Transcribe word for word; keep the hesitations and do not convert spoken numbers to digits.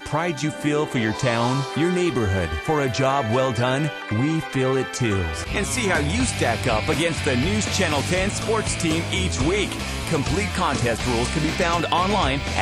Pride you feel for your town, your neighborhood, for a job well done, we feel it too. And see how you stack up against the News Channel ten sports team each week. Complete contest rules can be found online